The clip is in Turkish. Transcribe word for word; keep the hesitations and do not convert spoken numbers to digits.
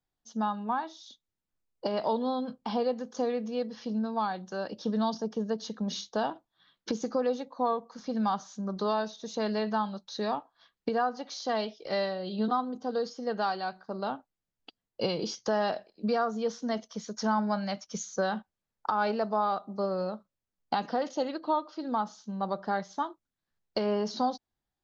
yönetmen var. Ee, onun Hereditary diye bir filmi vardı. iki bin on sekizde çıkmıştı. Psikolojik korku filmi aslında. Doğaüstü şeyleri de anlatıyor. Birazcık şey e, Yunan mitolojisiyle de alakalı. E, işte biraz yasın etkisi, travmanın etkisi, aile bağ- bağı. Yani kaliteli bir korku filmi aslında bakarsan. E, son